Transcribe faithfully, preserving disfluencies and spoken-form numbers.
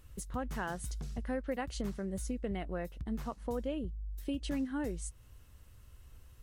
This podcast, a co-production from the Super Network and Pop four D, featuring hosts